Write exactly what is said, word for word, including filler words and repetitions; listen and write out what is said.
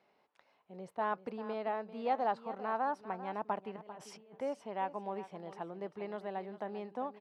En esta primera día de las jornadas, mañana a partir de las siete será, como dicen, el Salón de Plenos del Ayuntamiento